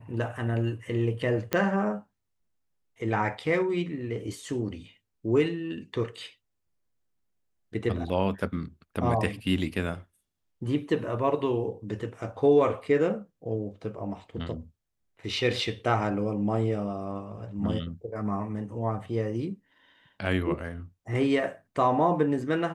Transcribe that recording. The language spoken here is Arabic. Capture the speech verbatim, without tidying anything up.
لا، انا اللي كلتها العكاوي السوري والتركي، بتبقى. الله. طب طب ما اه، تحكي لي كده. دي بتبقى برضو بتبقى كور كده، وبتبقى محطوطة مم. في الشرش بتاعها، اللي هو المية المية مم. بتبقى مع- منقوعة فيها دي. ايوه، ايوه. هي طعمها بالنسبة لنا